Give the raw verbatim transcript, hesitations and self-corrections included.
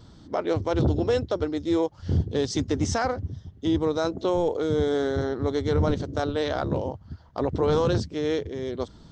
varios, varios documentos, ha permitido eh, sintetizar y por lo tanto eh, lo que quiero manifestarle a los, a los proveedores que eh, los